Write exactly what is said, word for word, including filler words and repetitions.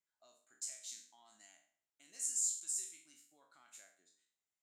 of protection on that. And this is specifically for contractors.